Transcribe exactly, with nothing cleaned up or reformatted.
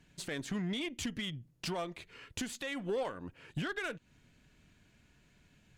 fans who need to be drunk to stay warm. You're going to